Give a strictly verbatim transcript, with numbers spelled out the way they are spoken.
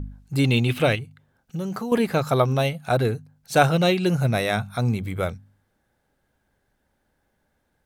दिनैनिफ्राय, नोंखौ रैखा खालामनाय आरो जाहोनाय-लोंहोनाया आंनि बिबान।